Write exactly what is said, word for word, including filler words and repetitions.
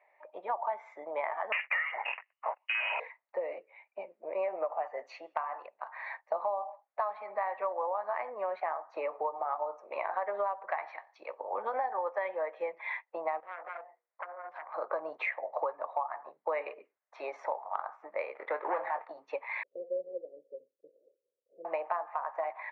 已经有快十年了，还是对，因为因为没有快十七八年吧，然后到现在就我问说，哎，你有想结婚吗，或者怎么样？他就说他不敢想结婚。我说那如果真的有一天你男朋友在公共场合跟你求婚的话，你会接受吗之类的，就问他的意见。他说他完全不，没办法在